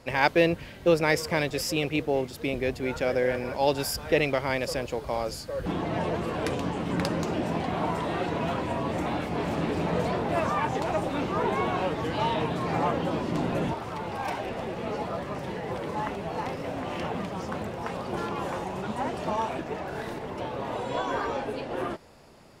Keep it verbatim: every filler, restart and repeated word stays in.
happened. It was nice kind of just seeing people just being good to each other and all just getting behind a central cause.